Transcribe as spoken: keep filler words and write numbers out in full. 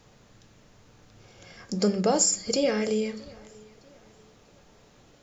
донбасс реалии